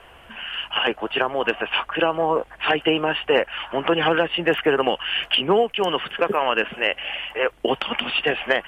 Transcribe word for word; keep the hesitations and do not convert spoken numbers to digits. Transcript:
はい、こちらもですね、桜も咲いていまして、本当に春らしいんですけれども、昨日、今日のふつかかんはですね、えー、おととしですね、